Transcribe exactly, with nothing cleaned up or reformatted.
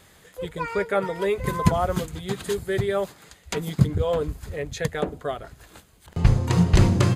You can click on the link in the bottom of the YouTube video and you can go and, and check out the product.